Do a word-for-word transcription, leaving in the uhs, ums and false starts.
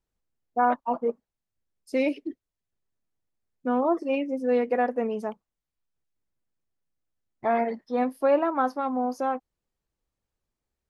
Ah, fácil. Sí, no, sí, sí, sabía que era Artemisa. A ver, ¿quién fue la más famosa?